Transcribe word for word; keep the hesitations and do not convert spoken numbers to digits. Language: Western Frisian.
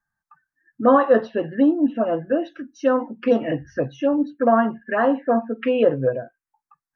Mei it ferdwinen fan it busstasjon kin it Stasjonsplein frij fan ferkear wurde.